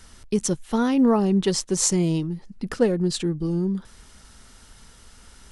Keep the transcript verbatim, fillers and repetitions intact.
"It's a fine rhyme just the same," declared Mister Bloom.